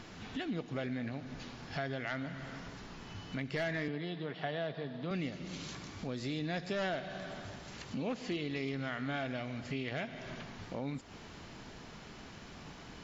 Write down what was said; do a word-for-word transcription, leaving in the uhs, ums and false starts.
لم يقبل منه هذا العمل. من كان يريد الحياة الدنيا وزينتها نوفي إليهم أعمالهم فيها وهم